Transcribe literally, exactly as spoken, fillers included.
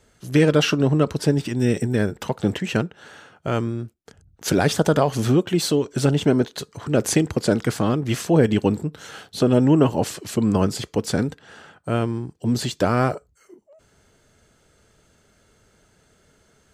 wäre das schon hundertprozentig in der, in der trockenen Tüchern. Ähm, vielleicht hat er da auch wirklich so, ist er nicht mehr mit hundertzehn Prozent gefahren, wie vorher die Runden, sondern nur noch auf fünfundneunzig Prozent, ähm, um sich da